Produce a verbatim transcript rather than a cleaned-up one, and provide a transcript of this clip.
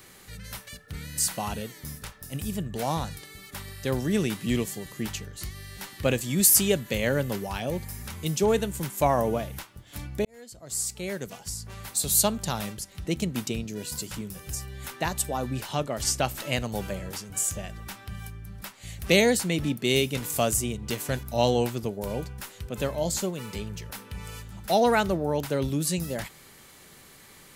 spotted, and even blonde. They're really beautiful creatures. But if you see a bear in the wild, enjoy them from far away. Bears are scared of us, so sometimes they can be dangerous to humans. That's why we hug our stuffed animal bears instead. Bears may be big and fuzzy and different all over the world, but they're also in danger. All around the world, they're losing their